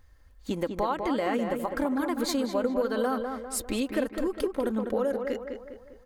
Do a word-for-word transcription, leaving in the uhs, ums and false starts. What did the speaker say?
இந்த பாட்டுல இந்த வக்கரமான விஷயம் வரும்போதெல்லாம் ஸ்பீக்கர் தூக்கி போடணும் போல இருக்கு.